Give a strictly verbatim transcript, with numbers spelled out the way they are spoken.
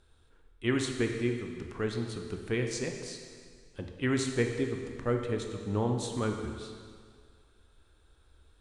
Irrespective of the presence of the fair sex, and irrespective of the protest of non-smokers.